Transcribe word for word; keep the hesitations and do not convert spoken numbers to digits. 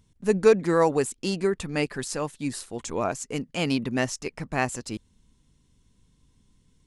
The good girl was eager to make herself useful to us in any domestic capacity.